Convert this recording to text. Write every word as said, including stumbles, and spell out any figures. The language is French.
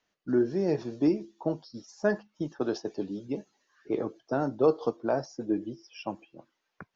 Le VfB conquit cinq titres de cette ligue et obtint d'autres places de vice-champion.